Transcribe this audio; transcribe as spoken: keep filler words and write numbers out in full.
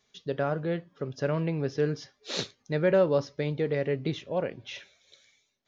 the target from surrounding vessels, "Nevada" was painted a reddish orange.